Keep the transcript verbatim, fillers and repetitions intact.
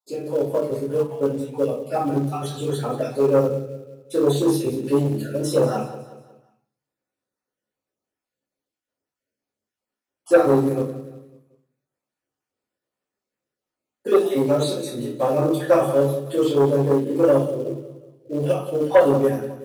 监控或者是跟我们经过，他们当时就想把这个这个事情给隐藏起来。这样的一个对隐藏事情，把他们推到河，就是那个一个湖湖湖泊里面。